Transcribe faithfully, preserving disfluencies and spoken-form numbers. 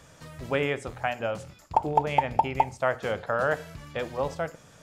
waves of kind of cooling and heating start to occur, it will start to